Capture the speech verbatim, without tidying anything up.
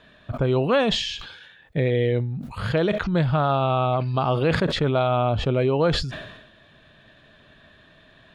אתה יורש, חלק מהמערכת של היורש